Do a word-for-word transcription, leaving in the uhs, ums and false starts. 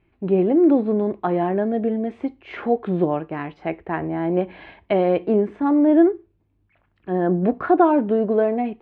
Gerilim dozunun ayarlanabilmesi çok zor gerçekten. Yani e, insanların e, bu kadar duygularına